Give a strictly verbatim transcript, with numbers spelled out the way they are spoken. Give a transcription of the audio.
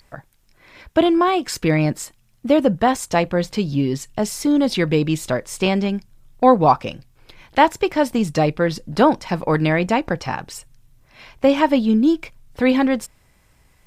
But in my experience, they're the best diapers to use as soon as your baby starts standing or walking. That's because these diapers don't have ordinary diaper tabs. They have a unique three hundred